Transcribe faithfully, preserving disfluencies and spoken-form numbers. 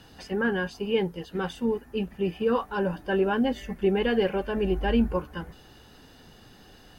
Las semanas siguientes Masud infligió a los talibanes su primera derrota militar importante.